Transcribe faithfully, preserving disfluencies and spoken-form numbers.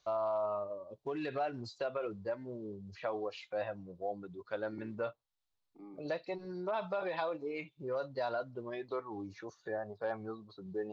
كل بقى المستقبل قدامه مشوش، فاهم، وغامض وكلام من ده. مم. لكن الواحد بقى بيحاول ايه يودي على قد ما يقدر ويشوف، يعني فاهم، يظبط الدنيا.